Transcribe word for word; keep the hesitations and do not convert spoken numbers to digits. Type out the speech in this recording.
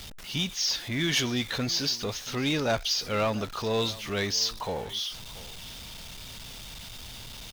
Heats usually consist of three laps around the closed race course.